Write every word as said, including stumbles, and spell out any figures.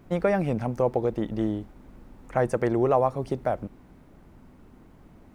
นี่ก็ยังเห็นทำตัวปกติดีใครจะไปรู้เราว่าเขาคิดแบบ